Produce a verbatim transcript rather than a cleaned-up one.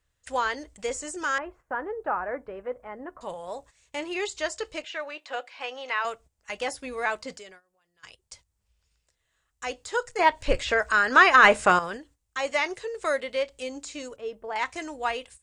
One, this is my son and daughter, David and Nicole, and here's just a picture we took hanging out. I guess we were out to dinner one night. I took that picture on my iPhone. I then converted it into a black and white